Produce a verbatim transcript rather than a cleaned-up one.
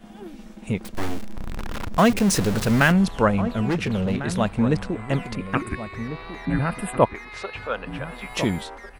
he explained. I consider that a man's brain originally is like a little empty apple. You have to stock such furniture as you choose.